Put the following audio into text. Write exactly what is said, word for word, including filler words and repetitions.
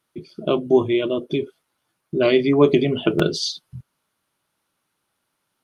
Abbuh ya Laṭif, lɛib-iw akked imeḥbas.